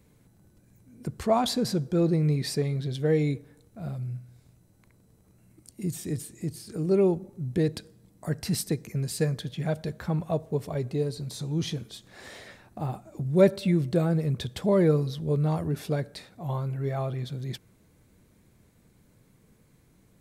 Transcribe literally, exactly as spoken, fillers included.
The process of building these things is very, um, it's, it's, it's a little bit artistic in the sense that you have to come up with ideas and solutions. Uh, what you've done in tutorials will not reflect on the realities of these